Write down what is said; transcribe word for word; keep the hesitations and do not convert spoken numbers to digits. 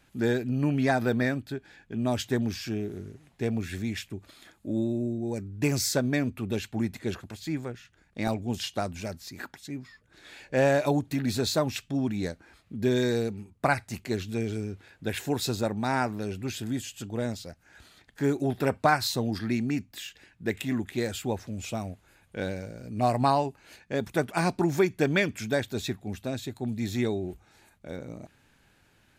Nomeadamente, nós temos, temos visto o adensamento das políticas repressivas, em alguns estados já de si repressivos, a utilização espúria de práticas de, das Forças Armadas, dos serviços de segurança, que ultrapassam os limites daquilo que é a sua função uh, normal. Uh, portanto, há aproveitamentos desta circunstância, como dizia o... Uh,